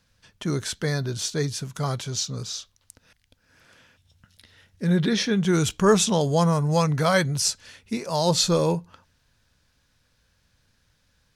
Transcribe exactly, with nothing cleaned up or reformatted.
to expanded states of consciousness. In addition to his personal one-on-one guidance, he also